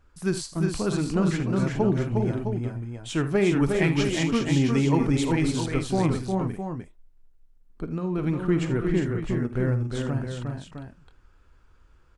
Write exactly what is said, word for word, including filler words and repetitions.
This unpleasant notion of holding me, surveyed with anxious scrutiny the open spaces before me. But no living creature appeared upon the barren strand.